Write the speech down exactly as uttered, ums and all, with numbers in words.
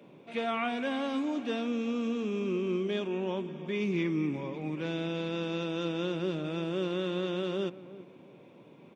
على هدى من ربهم وأولئك